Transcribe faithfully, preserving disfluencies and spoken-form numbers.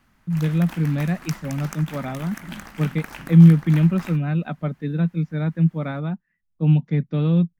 ver la primera y segunda temporada, porque en mi opinión personal, a partir de la tercera temporada, como que todo